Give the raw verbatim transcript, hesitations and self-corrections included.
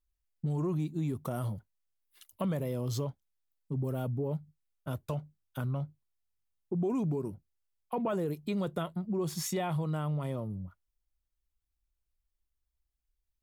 ma o rughị ụyọkọ ahụ. O mere ya ọzọ, ugboro abụọ, atọ, anọ. Ugboro ugboro, ọ gbalịrị inweta mkpụrụ osisi ahụ na-anwaghị ọnwụnwa.